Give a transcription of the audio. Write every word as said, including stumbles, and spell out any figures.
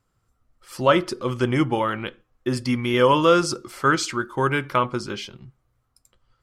"Flight of the Newborn" is Di Meola's first recorded composition.